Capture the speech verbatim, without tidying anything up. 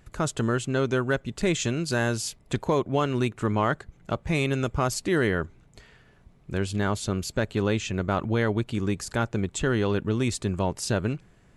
Customers know their reputations as, to quote one leaked remark, a pain in the posterior. There's now some speculation about where WikiLeaks got the material it released in Vault seven.